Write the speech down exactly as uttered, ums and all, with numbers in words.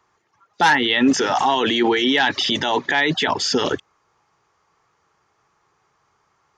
扮演者奥利维亚提到该角色